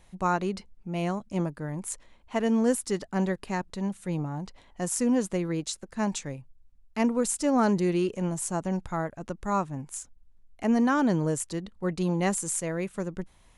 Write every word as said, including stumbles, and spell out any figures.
able-bodied male immigrants had enlisted under Captain Fremont as soon as they reached the country, and were still on duty in the southern part of the province, and the non-enlisted were deemed necessary for the